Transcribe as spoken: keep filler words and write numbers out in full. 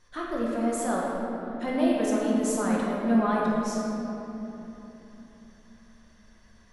Happily for herself, her neighbors on either side were no idols.